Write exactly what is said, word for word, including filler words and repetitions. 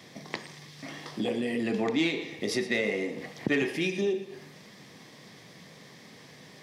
Le, le, le bordier, c'était le figue.